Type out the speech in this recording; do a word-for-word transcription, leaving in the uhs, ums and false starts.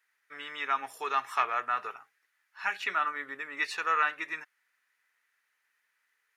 میمیرم و خودم خبر ندارم. هر کی منو میبینه میگه چرا رنگت این